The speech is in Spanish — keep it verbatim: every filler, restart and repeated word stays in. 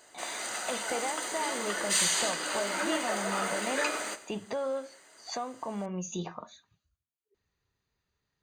Esperanza le contestó: pues digan los montoneros si todos son como mis hijos.